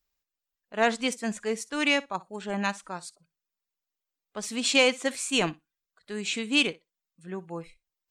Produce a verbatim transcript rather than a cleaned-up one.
Рождественская история, похожая на сказку. Посвящается всем, кто еще верит в любовь.